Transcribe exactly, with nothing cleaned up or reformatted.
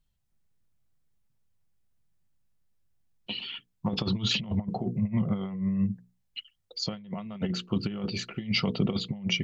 Das muss ich noch mal gucken. Ähm, das war in dem anderen Exposé, was ich screenshotte, das mal und